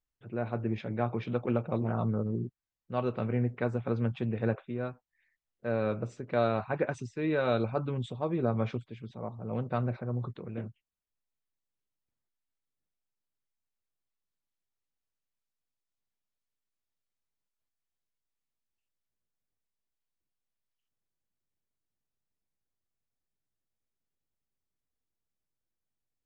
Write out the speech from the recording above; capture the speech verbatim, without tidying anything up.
مش هتلاقي حد بيشجعك ويشدك يقول لك يلا يا عم النهارده تمرين كذا فلازم تشد حيلك فيها. آه بس كحاجه اساسيه لحد من صحابي لا ما شفتش بصراحه. لو انت عندك حاجه ممكن تقول لنا.